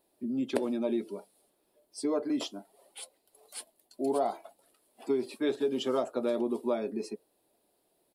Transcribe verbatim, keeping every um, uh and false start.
ничего не налипло. Все отлично. Ура! То есть теперь в следующий раз, когда я буду плавить для себя,